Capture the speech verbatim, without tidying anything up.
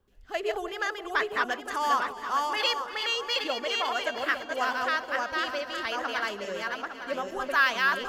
เฮ้ยพี่บูนี่มันไม่รู้ปัดความรับผิดชอบไม่ได้ไม่ได้ไม่เดี๋ยวไม่ได้บอกว่าจะหักตัวค่าตัวพี่ไปใช้ทำอะไรเลยอย่ามาพูดจ่ายอ่ะ